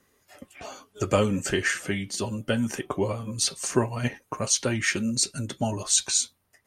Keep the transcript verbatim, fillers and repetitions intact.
The bonefish feeds on benthic worms, fry, crustaceans and molluscs.